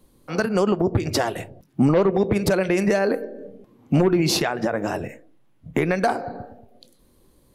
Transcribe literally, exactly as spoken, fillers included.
అందరి నోరు మూపించాలి. నోరు మూపించాలంటే ఏం చేయాలి? మూడు విషయాలు జరగాలి. ఏంటంట?